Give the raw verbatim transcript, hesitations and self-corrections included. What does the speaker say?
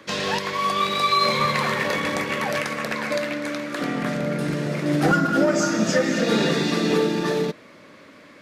One voice can change the world.